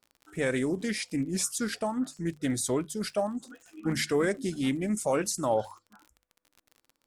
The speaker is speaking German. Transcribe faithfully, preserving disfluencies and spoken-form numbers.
periodisch den Ist-Zustand mit dem Soll-Zustand und steuert gegebenenfalls nach.